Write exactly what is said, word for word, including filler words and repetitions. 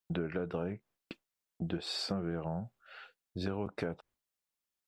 de Ladrec de Saint-Véran, zéro quatre,